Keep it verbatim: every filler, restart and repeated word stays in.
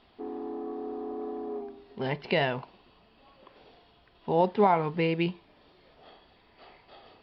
Let's go. Full throttle, baby.